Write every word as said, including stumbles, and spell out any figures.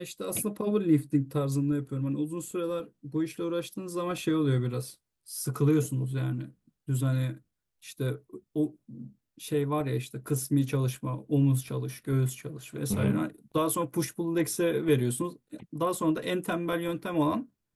İşte aslında powerlifting tarzında yapıyorum. Hani uzun süreler bu işle uğraştığınız zaman şey oluyor biraz. Sıkılıyorsunuz yani. Düzeni işte o şey var ya işte kısmi çalışma, omuz çalış, göğüs çalış Hı hı. vesaire. Daha sonra push pull legs'e veriyorsunuz. Daha sonra da en tembel yöntem olan